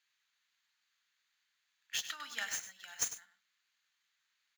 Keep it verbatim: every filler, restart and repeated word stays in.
Что ясно ясно?